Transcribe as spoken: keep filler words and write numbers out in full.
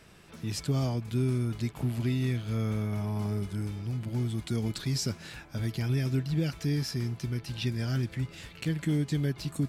histoire de découvrir euh, de nombreux auteurs-autrices avec un air de liberté. C'est une thématique générale et puis quelques thématiques